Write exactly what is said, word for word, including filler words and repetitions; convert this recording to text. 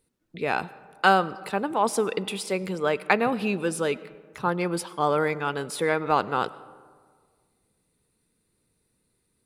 Yeah. Um, kind of also interesting 'cause, like, I know he was, like Kanye was hollering on Instagram about not